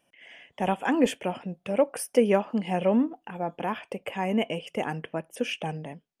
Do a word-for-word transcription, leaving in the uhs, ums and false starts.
Darauf angesprochen, druckste Jochen herum, aber brachte keine echte Antwort zustande.